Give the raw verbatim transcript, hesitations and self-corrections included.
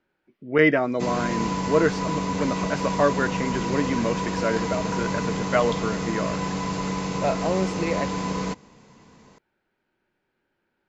way down the line, what are some, when the, as the hardware changes, what are you most excited about as a, as a developer of V R? Uh, honestly, I